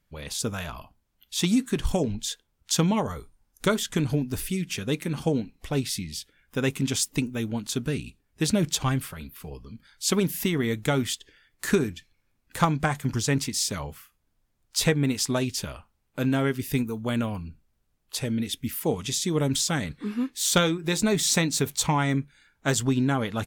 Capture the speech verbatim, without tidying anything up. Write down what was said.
where, so they are. So you could haunt tomorrow. Ghosts can haunt the future. They can haunt places that they can just think they want to be. There's no time frame for them. So in theory, a ghost could come back and present itself ten minutes later and know everything that went on ten minutes before. Do you see what I'm saying? Mm-hmm. So there's no sense of time as we know it, like